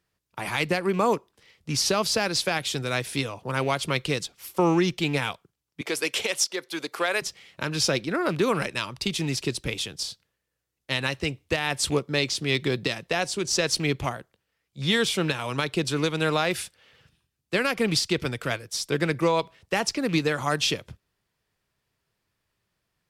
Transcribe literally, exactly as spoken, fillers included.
I hide that remote. The self-satisfaction that I feel when I watch my kids freaking out because they can't skip through the credits. I'm just like, you know what I'm doing right now? I'm teaching these kids patience. And I think that's what makes me a good dad. That's what sets me apart. Years from now, when my kids are living their life, they're not going to be skipping the credits. They're going to grow up. That's going to be their hardship.